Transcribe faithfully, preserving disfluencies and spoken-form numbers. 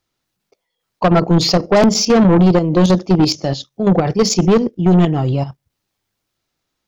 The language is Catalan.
Com a conseqüència moriren dos activistes, un guàrdia civil i una noia.